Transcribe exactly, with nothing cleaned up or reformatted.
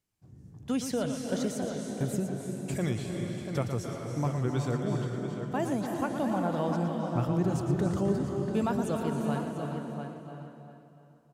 Durchs Hören, verstehst du? Kennst du? Kenn ich. Ich dachte, das machen wir bisher gut. Weiß ich nicht, frag doch mal da draußen. Machen wir das gut da draußen? Wir machen es auf jeden Fall.